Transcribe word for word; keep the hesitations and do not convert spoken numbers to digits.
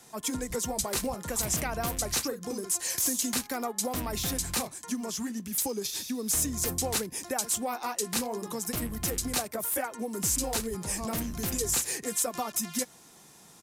Out you niggas one by one, cause I scat out like straight bullets. Thinking you cannot run my shit, huh, you must really be foolish. You M Cs are boring, that's why I ignore them, cause they irritate me like a fat woman snoring. Now me be this, it's about to get